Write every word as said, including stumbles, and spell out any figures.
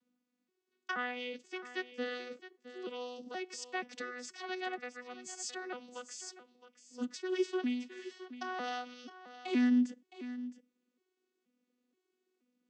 I think that the little, like, specters coming out of everyone's sternum looks, looks really funny. Um, and, and,